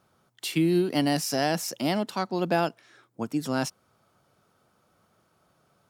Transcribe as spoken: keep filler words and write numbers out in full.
to N S S, and we'll talk a little about what these last